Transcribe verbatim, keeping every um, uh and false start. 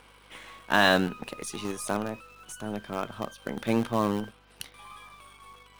Um, okay, so she's a stamina, stamina card, hot spring ping pong.